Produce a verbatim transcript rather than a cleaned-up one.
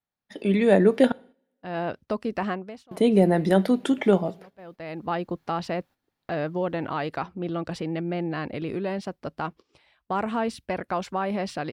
eut lieu à l'Opéra Ö, toki tähän Tegana, bientôt toute l'Europe. Nopeuteen vaikuttaa se ö, vuoden aika, milloin sinne mennään. Eli yleensä tota, varhaisperkausvaiheessa, eli